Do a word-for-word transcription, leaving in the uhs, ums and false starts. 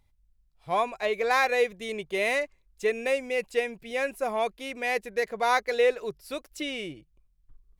हम अगिला रविदिनकेँ चेन्नईमे चैंपियंस हॉकी मैच देखबाक लेल उत्सुक छी।